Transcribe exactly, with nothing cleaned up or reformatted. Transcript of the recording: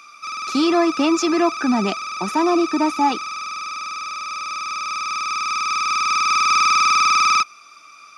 黄色い点字ブロックまでお下がりください。